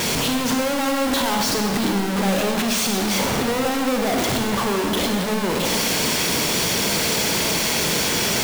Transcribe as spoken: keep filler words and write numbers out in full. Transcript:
He was no longer tossed and beaten by angry seas, no longer wept in cold and homeless.